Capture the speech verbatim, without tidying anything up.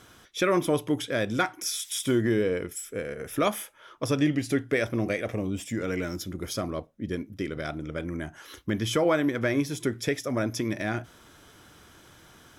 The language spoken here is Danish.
Shadowrun Sourcebooks er et langt stykke øh, fluff, og så et lille stykke bagerst med nogle regler på noget udstyr eller et eller andet, som du kan samle op i den del af verden, eller hvad det nu er. Men det sjove er nemlig, at hver eneste stykke tekst om, hvordan tingene er,